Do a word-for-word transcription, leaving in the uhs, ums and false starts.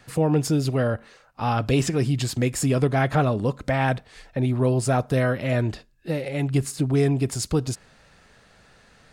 performances where uh, basically he just makes the other guy kind of look bad, and he rolls out there and and gets to win, gets a split decision.